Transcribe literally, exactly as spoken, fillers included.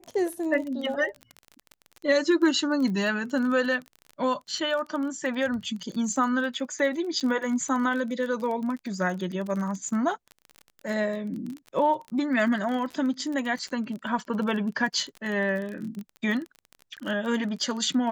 Kesinlikle. Gibi. Ya çok hoşuma gidiyor, evet. Hani böyle o şey ortamını seviyorum çünkü insanları çok sevdiğim için böyle insanlarla bir arada olmak güzel geliyor bana aslında. Ee, o bilmiyorum hani o ortam için de gerçekten haftada böyle birkaç e, gün e, öyle bir çalışma